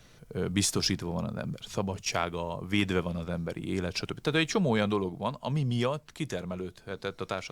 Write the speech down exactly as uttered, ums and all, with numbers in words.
biztosítva van az ember szabadsága, védve van az emberi élet, stb. Tehát egy csomó olyan dolog van, ami miatt kitermelődhetett a társadalom.